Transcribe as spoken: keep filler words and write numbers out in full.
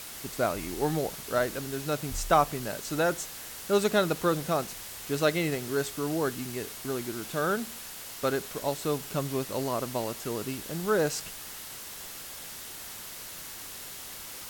its value or more, right? I mean, there's nothing stopping that. So that's those are kind of the pros and cons. Just like anything, risk reward, you can get really good return, but it also comes with a lot of volatility and risk.